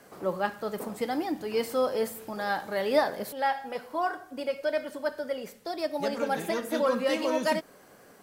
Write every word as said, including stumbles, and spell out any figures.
los gastos de funcionamiento, y eso es una realidad. Es la mejor directora de presupuestos de la historia, como ya, dijo Marcel, se volvió a equivocar.